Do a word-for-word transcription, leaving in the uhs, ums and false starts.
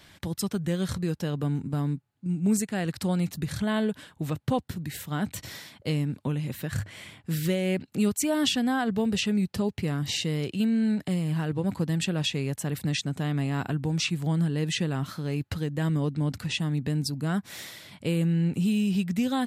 פורצות הדרך ביותר במוזיקה האלקטרונית בכלל ובפופ בפרט, או להפך. והיא הוציאה השנה אלבום בשם יוטופיה, שאם האלבום הקודם שלה שיצא לפני שנתיים היה אלבום שברון הלב שלה אחרי פרידה מאוד מאוד קשה מבן זוגה, היא הגדירה